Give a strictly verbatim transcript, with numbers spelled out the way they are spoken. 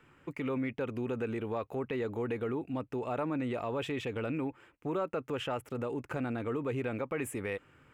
Kilometre ದೂರದಲ್ಲಿರುವ ಕೋಟೆಯ ಗೋಡೆಗಳು ಮತ್ತು ಅರಮನೆಯ ಅವಶೇಷಗಳನ್ನು ಪುರಾತತ್ವಶಾಸ್ತ್ರದ ಉತ್ಖನನಗಳು ಬಹಿರಂಗಪಡಿಸಿವೆ.